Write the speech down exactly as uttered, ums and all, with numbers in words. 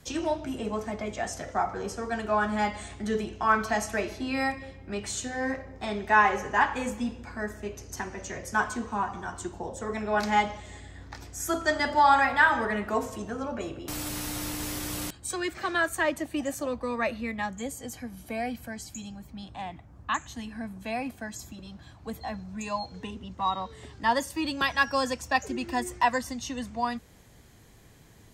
she won't be able to digest it properly. So we're gonna go on ahead and do the arm test right here. Make sure, and guys, that is the perfect temperature. It's not too hot and not too cold. So we're gonna go on ahead, slip the nipple on right now, and we're gonna go feed the little baby. So we've come outside to feed this little girl right here. Now this is her very first feeding with me, and actually her very first feeding with a real baby bottle. Now this feeding might not go as expected because ever since she was born,